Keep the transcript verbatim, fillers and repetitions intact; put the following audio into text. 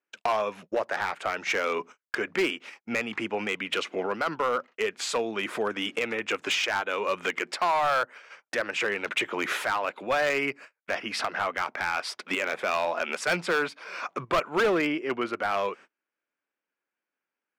of what the halftime show could be. Many people maybe just will remember it solely for the image of the shadow of the guitar, demonstrating in a particularly phallic way that he somehow got past the N F L and the censors. But really, it was about